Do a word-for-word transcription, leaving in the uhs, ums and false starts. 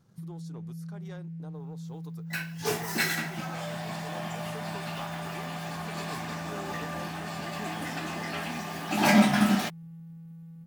同士のぶつかり合いなどの衝突。